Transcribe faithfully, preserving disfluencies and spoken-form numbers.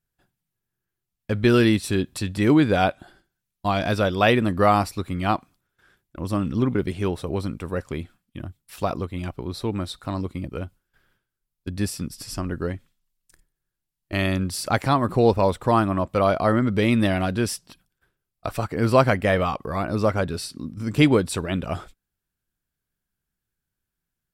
ability to to deal with that, I as I laid in the grass looking up, it was on a little bit of a hill, so it wasn't directly, you know, flat looking up. It was almost kind of looking at the the distance to some degree. And I can't recall if I was crying or not, but I, I remember being there and I just, I fucking, it was like I gave up, right? It was like I just, the keyword surrender.